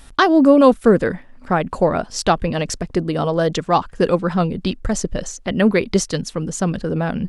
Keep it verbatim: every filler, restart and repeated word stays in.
"I will go no further," cried Cora, stopping unexpectedly on a ledge of rock that overhung a deep precipice at no great distance from the summit of the mountain.